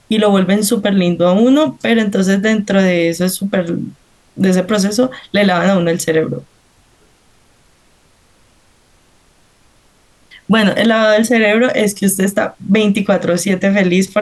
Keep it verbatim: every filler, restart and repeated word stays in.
y lo vuelven súper lindo a uno, pero entonces dentro de eso es súper, de ese proceso le lavan a uno el cerebro. Bueno, el lavado del cerebro es que usted está veinticuatro siete feliz